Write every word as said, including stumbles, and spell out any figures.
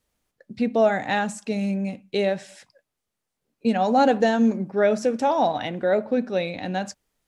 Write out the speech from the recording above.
people are asking if, you know, a lot of them grow so tall and grow quickly, and that's